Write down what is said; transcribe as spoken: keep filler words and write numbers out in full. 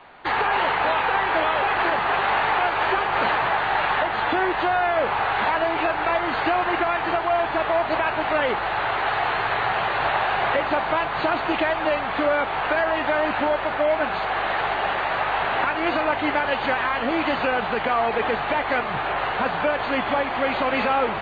It's two two, and England may still be going to the World Cup automatically. It's a fantastic ending to a very, very poor performance. And he is a lucky manager, and he deserves the goal because Beckham has virtually played Greece on his own.